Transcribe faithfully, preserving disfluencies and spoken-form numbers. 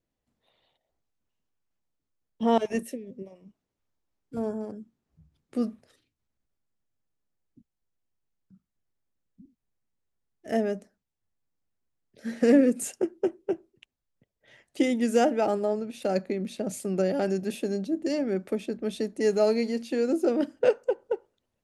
Ha, ritim mi? Ha, bu evet. Evet. Ki güzel ve anlamlı bir şarkıymış aslında yani düşününce değil mi? Poşet moşet diye dalga geçiyoruz ama.